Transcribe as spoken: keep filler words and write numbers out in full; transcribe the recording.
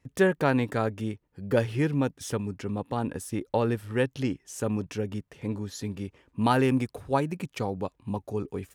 ꯚꯤꯇꯔꯀꯅꯤꯀꯥꯒꯤ ꯒꯍꯤꯔꯃꯊ ꯁꯃꯨꯗ꯭ꯔ ꯃꯄꯥꯟ ꯑꯁꯤ ꯑꯣꯂꯤꯚ ꯔꯤꯗꯂꯤ ꯁꯃꯨꯗ꯭ꯔꯒꯤ ꯊꯦꯡꯒꯨꯁꯤꯡꯒꯤ ꯃꯥꯂꯦꯝꯒꯤ ꯈ꯭ꯋꯥꯏꯗꯒꯤ ꯆꯥꯎꯕ ꯃꯀꯣꯜ ꯑꯣꯏ꯫